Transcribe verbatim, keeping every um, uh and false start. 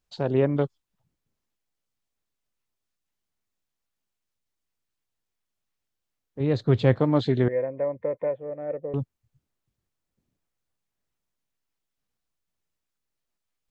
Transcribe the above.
saliendo. Y escuché como si le hubieran dado un totazo a un árbol.